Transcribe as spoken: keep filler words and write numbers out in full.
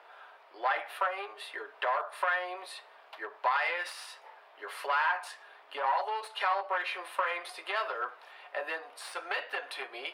light frames, your dark frames, your bias, your flats. Get all those calibration frames together and then submit them to me.